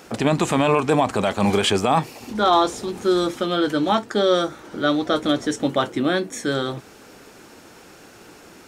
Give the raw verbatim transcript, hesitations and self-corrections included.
Sortimentul femelelor de matcă, dacă nu greșesc, da? Da, sunt femele de matcă, le-am mutat în acest compartiment.